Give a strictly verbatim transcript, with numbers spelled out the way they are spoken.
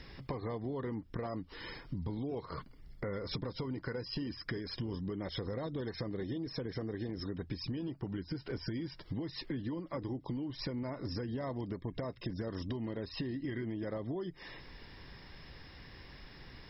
пагаворым пра блог супрацоўніка расійскай службы нашага радыё Александра Генеса. Александр Генес гэта пісьменнік, публіцыст, эсеіст. Вось ён адгукнуўся на заяву дэпутаткі Дзярждумы Расіі Ірыны Яравой,